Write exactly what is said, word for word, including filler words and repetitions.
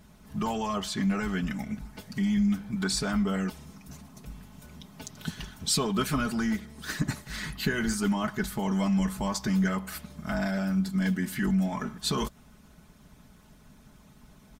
dollars in revenue in December. So definitely here is the market for one more fasting up and maybe a few more. So